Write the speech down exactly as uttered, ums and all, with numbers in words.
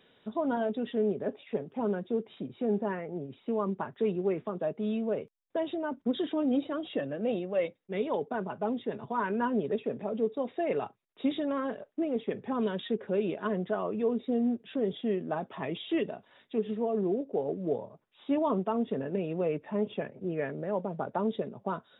然后呢，就是你的选票呢就体现在你希望把这一位放在第一位，但是呢不是说你想选的那一位没有办法当选的话，那你的选票就作废了。其实呢那个选票呢是可以按照优先顺序来排序的，就是说如果我希望当选的那一位参选议员没有办法当选的话，